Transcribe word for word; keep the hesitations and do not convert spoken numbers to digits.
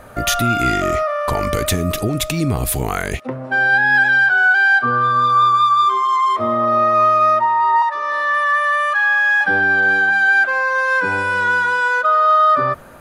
Kompetent und GEMA-frei.